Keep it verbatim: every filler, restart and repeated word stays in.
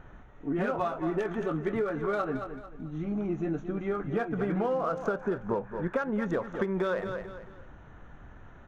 We have, uh, we have this on video as well, and Genie is in the studio. You have to be more assertive, bro. You can't use your finger and